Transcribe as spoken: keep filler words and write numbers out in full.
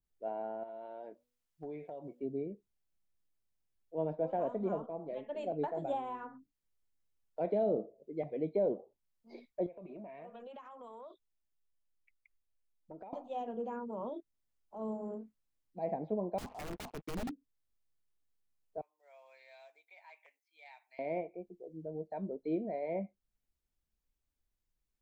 Là vui không thì chưa biết. Mà mà sao sao lại thích Ngon đi hả? Hồng Kông vậy? Bạn có Tức đi là vì sao Pattaya bạn? không? Có chứ, bây giờ phải đi chứ. Ừ. Bây giờ có biển mà. Rồi bạn đi đâu nữa? Bangkok. Pattaya rồi đi đâu nữa? Ừ. Bay thẳng xuống Bangkok, ở Bangkok là chính. Xong rồi ờ, đi cái Icon Siam nè, cái cái chỗ trung tâm mua sắm nổi tiếng nè.